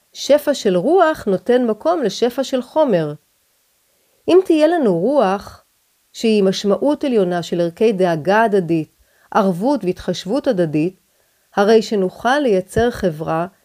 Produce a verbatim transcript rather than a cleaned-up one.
שפע של רוח נותן מקום לשפע של חומר. אם תהיה לנו רוח, שהיא משמעות עליונה של ערכי דאגה הדדית, ערבות והתחשבות הדדית, הרי שנוכל לייצר חברה